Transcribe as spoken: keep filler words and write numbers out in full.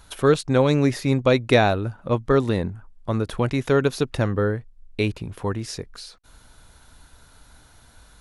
first knowingly seen by Gall of Berlin on the twenty-third of September, eighteen forty-six.